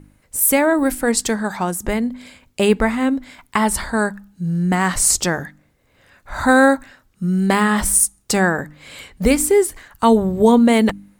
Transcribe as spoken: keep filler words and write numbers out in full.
Sarah refers to her husband, Abraham, as her master. Her master. This is a woman